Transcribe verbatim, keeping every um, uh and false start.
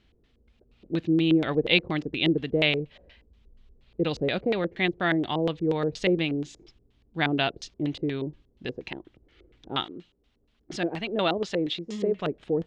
with me or with Acorns, at the end of the day, it'll say, okay, we're transferring all of your savings roundups into this account. Um, so I think Noelle was saying she mm-hmm. saved like four